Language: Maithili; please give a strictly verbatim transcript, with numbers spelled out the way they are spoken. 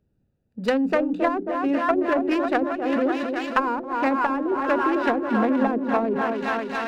जनसंख्या तिरपन प्रतिशत पुरुष आ सैंतालीस प्रतिशत महिला छै।